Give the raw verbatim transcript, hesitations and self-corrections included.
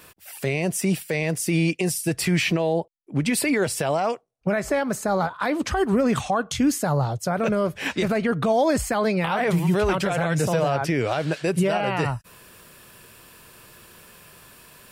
fancy, fancy, institutional. Would you say you're a sellout? When I say I'm a sellout, I've tried really hard to sell out. So I don't know if, yeah. if like your goal is selling out. I have really tried hard to sell out, out too. I've, that's yeah. not a